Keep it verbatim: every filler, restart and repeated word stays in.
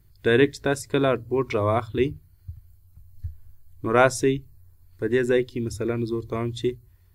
ډایرکټ تاسې کله آرټبورډ راواخلئ نو راسئ په دې ځای کې مثلا زه ورته وایم چې